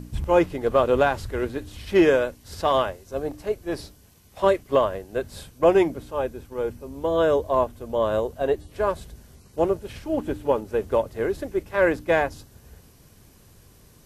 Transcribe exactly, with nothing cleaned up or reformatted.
striking about Alaska is its sheer size. I mean, take this pipeline that's running beside this road for mile after mile, and it's just one of the shortest ones they've got here. It simply carries gas